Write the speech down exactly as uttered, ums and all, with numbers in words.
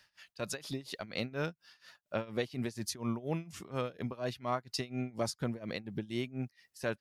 tatsächlich am Ende, äh, welche Investitionen lohnen äh, im Bereich Marketing, was können wir am Ende belegen, ist halt